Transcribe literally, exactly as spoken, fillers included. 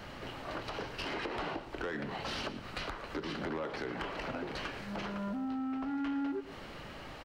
Greg, good, good luck to you.